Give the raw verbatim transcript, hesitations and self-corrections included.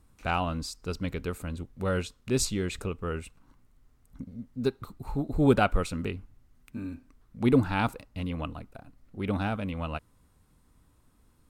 balance does make a difference. Whereas this year's Clippers, the, who who would that person be? Mm. We don't have anyone like that. We don't have anyone like